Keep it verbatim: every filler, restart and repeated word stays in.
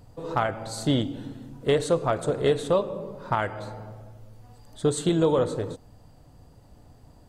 heart, C. S of heart, so S of heart. So C logo ase.